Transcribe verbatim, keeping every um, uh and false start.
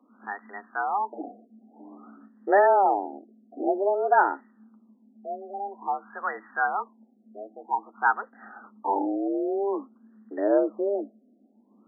잘 지냈어요? 네, 예진입니다. 비행기는 잘 쓰고 있어요? 네 시 사십사 분? 오, 네 시